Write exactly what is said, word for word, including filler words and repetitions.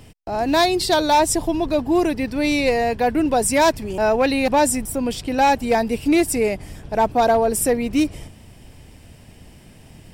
نه ان شاء الله چې خو موږ ګورو د دوی ګډون به زیات وي ولی بعضې څه مشکلات یا اندېښنې چې راپارول سوي دي